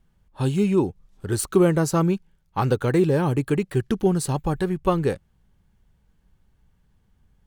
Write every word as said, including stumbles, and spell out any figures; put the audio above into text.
அய்யய்யோ, ரிஸ்க் வேண்டாம் சாமி! அந்த கடையில அடிக்கடி கெட்டுப்போன சாப்பாட்ட விப்பாங்க.